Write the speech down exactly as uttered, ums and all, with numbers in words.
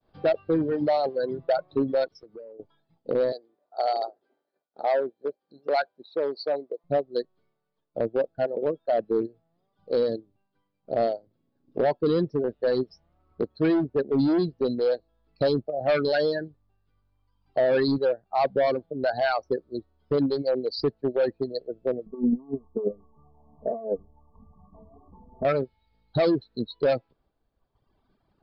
got through remodeling about two months ago, and uh, I would just like to show some of the public of what kind of work I do. And uh, walking into the place, the trees that we used in this came from her land, or either I brought them from the house. It was depending on the situation it was going to be used in. Uh, her post and stuff